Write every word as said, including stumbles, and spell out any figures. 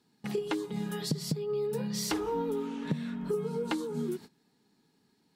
The universe is singing a song. Ooh.